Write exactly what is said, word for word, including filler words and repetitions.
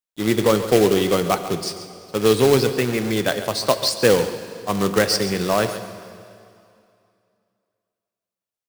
You're either going forward or you're going backwards. So there was always a thing in me that if I stop still, I'm regressing in life.